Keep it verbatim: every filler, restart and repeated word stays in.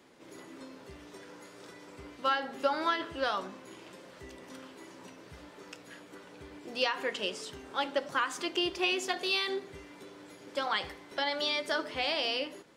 But don't like the the aftertaste. Like the plasticky taste at the end. Don't like. But I mean, it's okay.